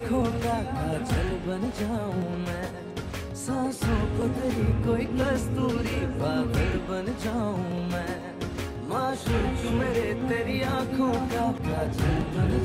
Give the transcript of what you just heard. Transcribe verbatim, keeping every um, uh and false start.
खोटा काजल बन जाऊं मैं, सांसों को तेरी कोई कस्तूरी पागल बन जाऊं मैं, माशूक मेरे तेरी आंखों का काजल बन